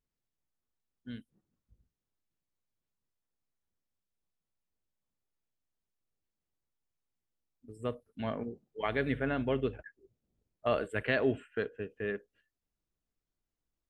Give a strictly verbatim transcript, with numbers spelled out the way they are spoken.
مم. بالظبط. ما- وعجبني فعلا برضو الح- اه ذكائه في في في